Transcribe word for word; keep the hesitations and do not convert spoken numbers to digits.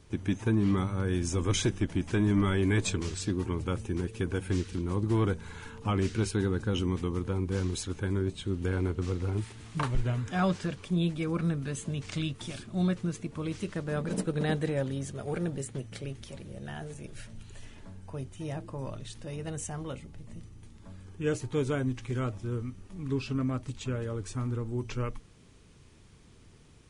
pitanjima, a i završiti pitanjima i nećemo sigurno dati neke definitivne odgovore, ali pre svega da kažemo dobar dan Dejanu Sretenoviću. Dejane, dobar dan. Dobar dan. Autor knjige Urnebesni kliker, umetnost i politika beogradskog nadrealizma. Urnebesni kliker je naziv koji ti jako voliš. To je jedan asamblaž u pitanju. Jeste, to je zajednički rad Dušana Matića i Aleksandra Vuča.